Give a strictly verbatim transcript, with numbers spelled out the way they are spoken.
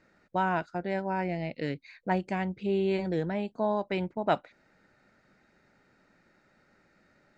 ว่าเขาเรียกว่ายังไงเอ่ยรายการเพลงหรือไม่ก็เป็นพวกแบบ